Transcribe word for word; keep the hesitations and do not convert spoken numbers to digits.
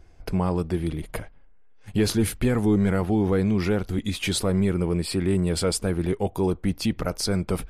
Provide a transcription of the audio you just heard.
от мала до велика. Если в Первую мировую войну жертвы из числа мирного населения составили около пяти процентов